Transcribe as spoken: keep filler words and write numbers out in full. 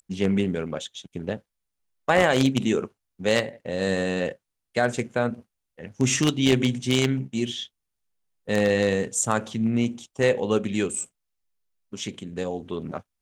diyeceğimi bilmiyorum başka şekilde. Bayağı iyi biliyorum ve e, gerçekten e, huşu diyebileceğim bir e, sakinlikte olabiliyorsun bu şekilde olduğunda.